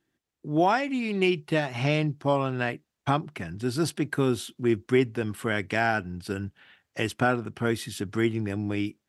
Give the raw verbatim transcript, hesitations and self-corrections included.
Why do you need to hand pollinate pumpkins? Is this because we've bred them for our gardens and as part of the process of breeding them, we